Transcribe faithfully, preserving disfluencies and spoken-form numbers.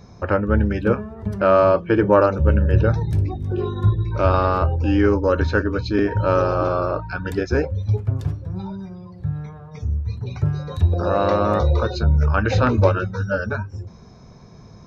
घटाउनु पनि मिल्यो फेरि बढाउनु पनि मिल्यो यो गरिसकेपछि हामीले चाहिँ हन्ड्रेडसम्म भर्नु हैन